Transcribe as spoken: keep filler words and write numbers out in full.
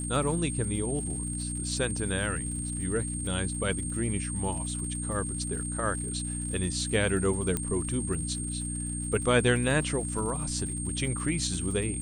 Not only can the old ones, the centenarians, be recognized by the greenish moss which carpets their carcass and is scattered over their protuberances, but by their natural ferocity, which increases with age.